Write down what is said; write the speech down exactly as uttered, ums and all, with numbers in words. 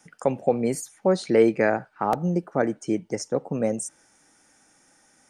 Kompromissvorschläge haben die Qualität des Dokuments